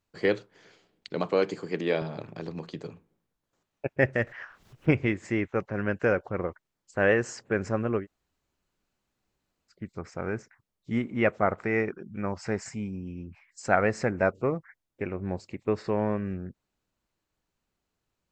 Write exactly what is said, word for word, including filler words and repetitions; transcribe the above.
Mujer, lo más probable es que escogería a los mosquitos. Sí, totalmente de acuerdo. ¿Sabes? Pensándolo bien, mosquitos, ¿sabes? Y, y aparte, no sé si sabes el dato, que los mosquitos son